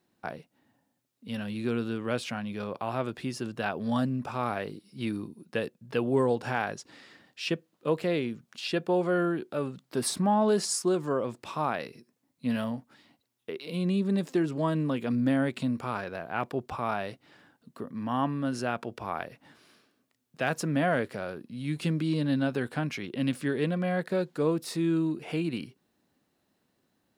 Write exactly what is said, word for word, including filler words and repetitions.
I, you know, you go to the restaurant, you go, I'll have a piece of that one pie you that the world has. Ship, okay, ship over of the smallest sliver of pie, you know. And even if there's one like American pie, that apple pie, Mama's apple pie, that's America. You can be in another country. And if you're in America, go to Haiti.